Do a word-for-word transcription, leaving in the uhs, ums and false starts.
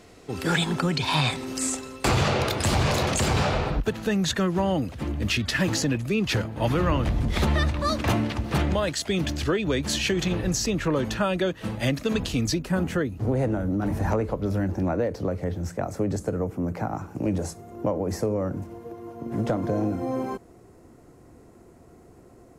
You're in good hands. But things go wrong, and she takes an adventure of her own. Mike spent three weeks shooting in central Otago and the Mackenzie country. We had no money for helicopters or anything like that to location scout, so we just did it all from the car. We just, what we saw, and jumped in.